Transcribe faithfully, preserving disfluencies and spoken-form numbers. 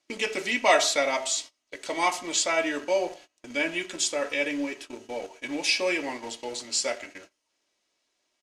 You can get the V-bar setups that come off from the side of your bow, and then you can start adding weight to a bow. And we'll show you one of those bows in a second here.